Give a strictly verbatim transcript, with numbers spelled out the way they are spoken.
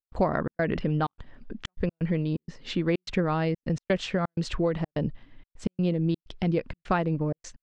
Cora regarded him not, but dropping on her knees, she raised her eyes and stretched her arms toward heaven, saying in a meek and yet confiding voice,